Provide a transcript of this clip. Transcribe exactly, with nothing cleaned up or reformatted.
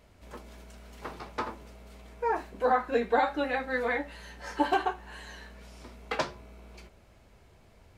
Ah, broccoli, broccoli everywhere.